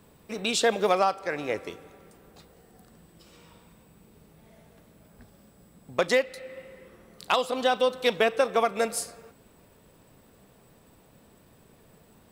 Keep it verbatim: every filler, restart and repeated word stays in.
ॿी शइ मूंखे वज़ाहत करणी आहे हिते। बजट आउं सम्झां थो कि बहितर गवर्नेंस